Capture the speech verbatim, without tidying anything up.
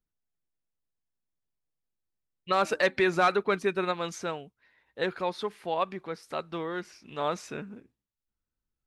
Nossa, é pesado quando você entra na mansão. É claustrofóbico, assustador. Nossa.